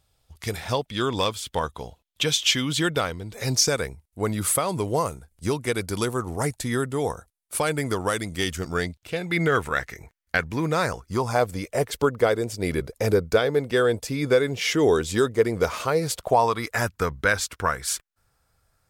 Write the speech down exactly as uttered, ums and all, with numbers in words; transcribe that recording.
can help your love sparkle. Just choose your diamond and setting. When you've found the one, you'll get it delivered right to your door. Finding the right engagement ring can be nerve-wracking. At Blue Nile, you'll have the expert guidance needed and a diamond guarantee that ensures you're getting the highest quality at the best price.